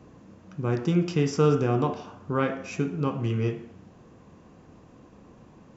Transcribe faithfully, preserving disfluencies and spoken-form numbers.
but I think cases that are not right should not be made